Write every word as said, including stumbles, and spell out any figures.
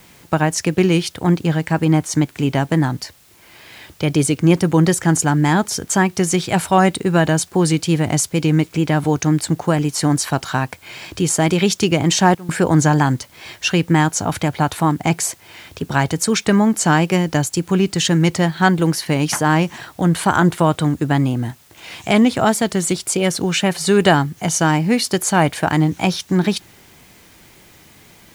bereits gebilligt und ihre Kabinettsmitglieder benannt. Der designierte Bundeskanzler Merz zeigte sich erfreut über das positive S P D-Mitgliedervotum zum Koalitionsvertrag. Dies sei die richtige Entscheidung für unser Land, schrieb Merz auf der Plattform X. Die breite Zustimmung zeige, dass die politische Mitte handlungsfähig sei und Verantwortung übernehme. Ähnlich äußerte sich C S U-Chef Söder, es sei höchste Zeit für einen echten Richt-